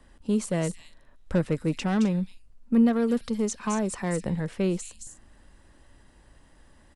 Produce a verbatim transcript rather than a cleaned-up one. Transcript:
He said, "Perfectly charming," but never lifted his eyes higher than her face.